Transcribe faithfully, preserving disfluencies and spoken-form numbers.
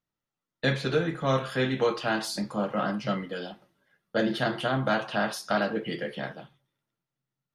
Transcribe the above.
ابتدای کار خیلی با ترس این کار را انجام میدادم، ولی کم کم بر ترس غلبه پیدا کردم.